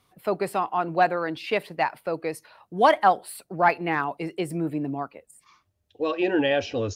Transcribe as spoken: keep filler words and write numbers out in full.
focus on, on weather and shift that focus. What else right now is, is moving the markets? Well, international is